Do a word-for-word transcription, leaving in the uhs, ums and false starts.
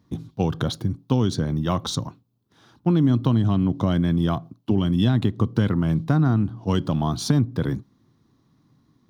podcastin toiseen jaksoon. Mun nimi on Toni Hannukainen ja tulen jääkiekkotermein tänään hoitamaan sentterin.